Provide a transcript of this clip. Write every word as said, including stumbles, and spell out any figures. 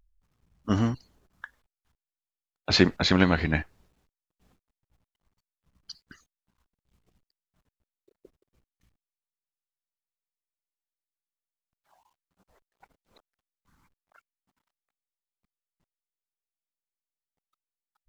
Ujú. Así, así me lo imaginé.